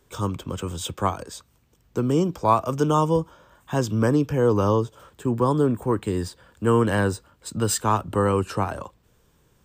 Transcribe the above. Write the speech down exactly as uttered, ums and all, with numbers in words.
come to much of a surprise. The main plot of the novel has many parallels to a well-known court case known as the Scott Burrow trial.